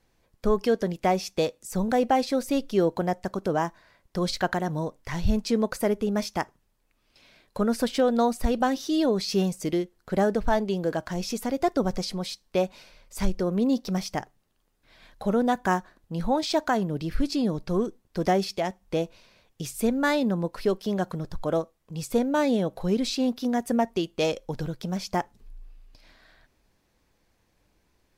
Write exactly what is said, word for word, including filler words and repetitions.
東京都に対して損害賠償請求を行ったことは、投資家からも大変注目されていました。この訴訟の裁判費用を支援するクラウドファンディングが開始されたと私も知って、サイトを見に行きました。コロナ禍、日本社会の理不尽を問うと題してあって、せんまんえんの目標金額のところ、にせんまんえんを超える支援金が集まっていて驚きました。